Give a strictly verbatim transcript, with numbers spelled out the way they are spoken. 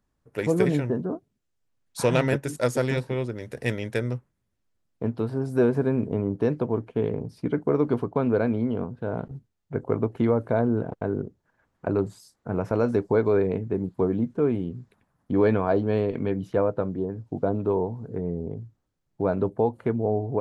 ¿Solo PlayStation. Nintendo? Ah, Solamente entonces ha creo que salido sí. juegos de Ninte- en Nintendo. Entonces debe ser en, en Intento, porque sí recuerdo que fue cuando era niño. O sea, recuerdo que iba acá al, al- a los, a las salas de juego de, de mi pueblito y, y bueno, ahí me, me viciaba también jugando, eh, jugando Pokémon,